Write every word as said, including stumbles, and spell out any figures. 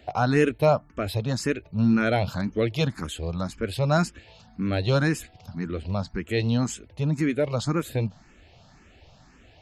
alerta pasaría a ser naranja. En cualquier caso, las personas mayores, también los más pequeños, tienen que evitar las horas centrales